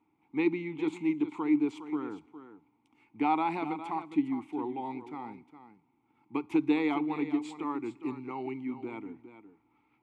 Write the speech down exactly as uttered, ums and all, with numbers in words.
Maybe you just need to pray this prayer. God, I haven't talked to you for a long time, but today I want to get started in knowing you better.